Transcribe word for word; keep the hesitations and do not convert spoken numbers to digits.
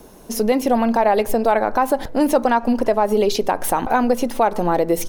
Studenții români care aleg să întoarcă acasă, însă până acum câteva zile și taxam. Am găsit foarte mare deschidere